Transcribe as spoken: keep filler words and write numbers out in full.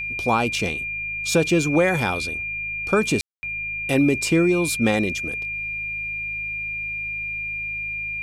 supply chain, such as warehousing, purchasing, and materials management.